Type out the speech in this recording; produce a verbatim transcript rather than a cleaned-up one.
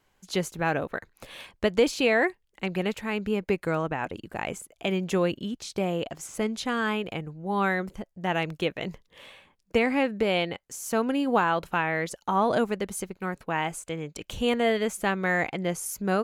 It's just about over. But this year, I'm going to try and be a big girl about it, you guys, and enjoy each day of sunshine and warmth that I'm given. There have been so many wildfires all over the Pacific Northwest and into Canada this summer, and the smoke